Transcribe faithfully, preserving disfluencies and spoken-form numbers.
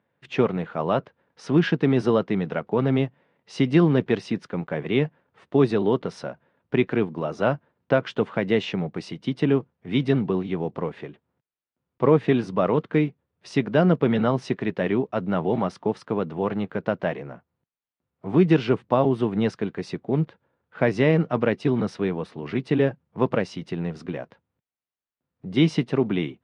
в черный халат с вышитыми золотыми драконами, сидел на персидском ковре в позе лотоса, прикрыв глаза, так что входящему посетителю виден был его профиль. Профиль с бородкой всегда напоминал секретарю одного московского дворника-татарина. Выдержав паузу в несколько секунд, хозяин обратил на своего служителя вопросительный взгляд. «Десять рублей»,